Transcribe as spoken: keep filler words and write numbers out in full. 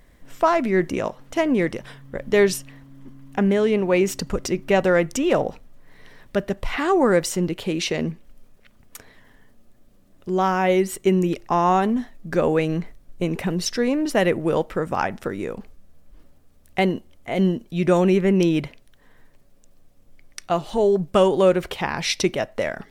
Five-year deal, ten-year deal. There's a million ways to put together a deal. But the power of syndication lies in the ongoing income streams that it will provide for you. And and you don't even need a whole boatload of cash to get there.